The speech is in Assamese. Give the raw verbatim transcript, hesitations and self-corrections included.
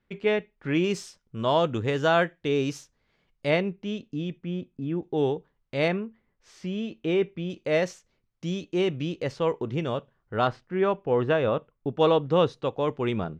ত্ৰিশ ন দুহেজাৰ তেইছ N T E P U O M C A P S T A B এছৰ অধীনত ৰাষ্ট্ৰীয় পৰ্যায়ত উপলব্ধ ষ্টকৰ পৰিমাণ